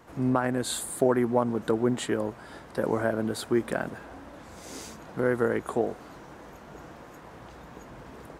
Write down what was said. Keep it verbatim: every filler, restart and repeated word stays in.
minus forty-one with the wind chill that we're having this weekend. Very, very cool.